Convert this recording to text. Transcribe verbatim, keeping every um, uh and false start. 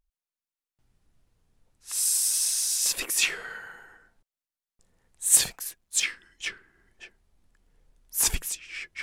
Sphinx. Sphinx. Sphinx.